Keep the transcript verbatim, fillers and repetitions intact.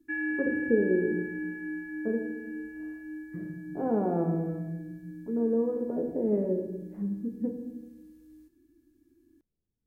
¿Por qué? ¿Por qué? Ah, no lo vuelvo a hacer.